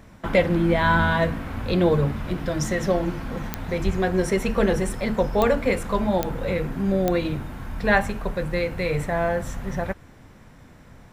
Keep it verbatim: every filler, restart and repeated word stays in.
Maternidad en oro, entonces son uf, bellísimas. No sé si conoces el poporo, que es como eh, muy clásico pues de, de esas, de esas